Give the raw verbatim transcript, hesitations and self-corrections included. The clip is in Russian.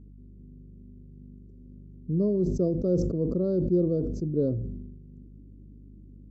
Новости Алтайского края, первое октября.